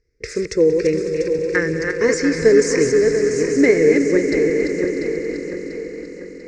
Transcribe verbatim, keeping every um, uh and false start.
from talking, and as he fell asleep, Mary went to bed.